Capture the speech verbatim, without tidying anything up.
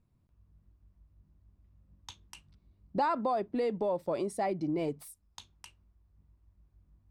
dat boy play ball for inside the net.